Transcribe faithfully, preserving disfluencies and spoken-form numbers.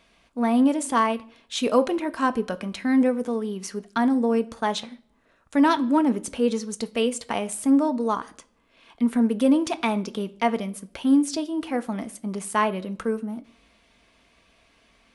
Laying it aside, she opened her copybook and turned over the leaves with unalloyed pleasure, for not one of its pages was defaced by a single blot, and from beginning to end it gave evidence of painstaking carefulness and decided improvement.